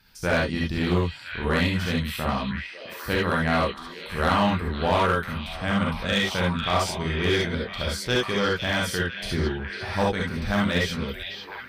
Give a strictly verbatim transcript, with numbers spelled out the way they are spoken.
that you do, ranging from figuring out groundwater contamination, possibly leading to testicular cancer, to helping contamination with